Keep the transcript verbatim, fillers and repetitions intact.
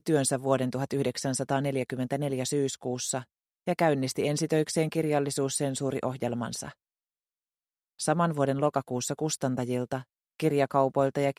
työnsä vuoden tuhatyhdeksänsataaneljäkymmentäneljä syyskuussa ja käynnisti ensitöikseen kirjallisuussensuuriohjelmansa. Saman vuoden lokakuussa kustantajilta, kirjakaupoilta ja